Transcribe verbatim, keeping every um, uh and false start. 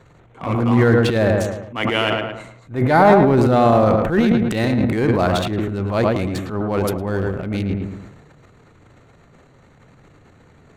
on the New York Jets. My God. The guy was uh, pretty dang good last year for the Vikings, for what it's worth. I mean,